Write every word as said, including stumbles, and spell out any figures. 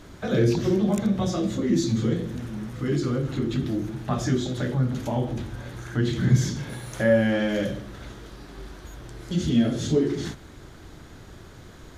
Beleza, esse programa do rock ano passado foi isso, não foi? Foi isso, eu lembro que eu, tipo, passei o som, saí correndo pro palco. Foi tipo isso. É... Enfim, foi...